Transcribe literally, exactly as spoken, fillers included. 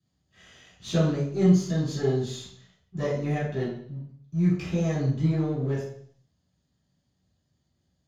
so many instances that you have to, you can deal with